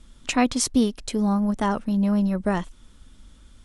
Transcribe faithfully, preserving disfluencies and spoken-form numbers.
Try to speak too long without renewing your breath.